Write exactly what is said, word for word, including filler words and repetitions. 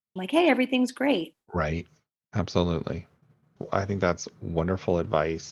like, hey, everything's great. Right. Absolutely. I think that's wonderful advice.